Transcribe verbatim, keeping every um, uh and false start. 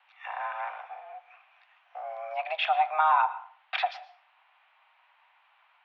Někdy člověk má představu.